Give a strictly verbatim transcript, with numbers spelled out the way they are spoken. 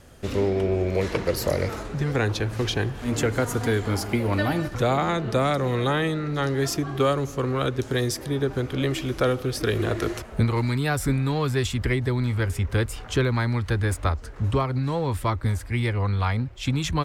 Pentru multe persoane. Din Francia, Focșani. Ai încercat să te înscrii online? Da, dar online am găsit doar un formular de preînscriere pentru limbi și literaturi străine, atât. În România sunt nouăzeci și trei de universități, cele mai multe de stat. Doar nouă fac înscriere online și nici măcar